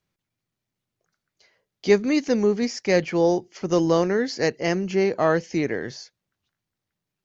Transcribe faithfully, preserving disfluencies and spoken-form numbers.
Give me the movie schedule for The Loners at M J R Theatres.